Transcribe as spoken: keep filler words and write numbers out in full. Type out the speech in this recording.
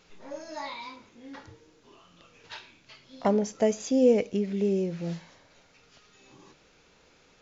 анастасия ивлеева